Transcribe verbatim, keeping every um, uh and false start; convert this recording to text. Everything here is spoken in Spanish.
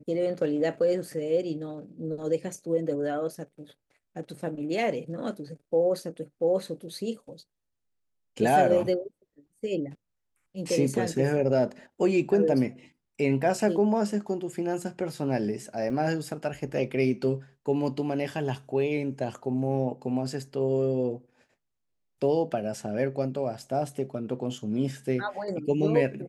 cualquier eventualidad puede suceder y no, no dejas tú endeudados a tus, a tus familiares, ¿no? A tu esposa, a tu esposo, a tus hijos. Esa Claro, deuda se cancela. sí, pues Interesante, es sí, verdad. Oye, y claro eso. cuéntame, en casa, Sí. ¿cómo haces con tus finanzas personales? Además de usar tarjeta de crédito, ¿cómo tú manejas las cuentas? ¿Cómo, cómo haces todo, todo para saber cuánto gastaste, cuánto consumiste Ah, bueno, y cómo yo, me,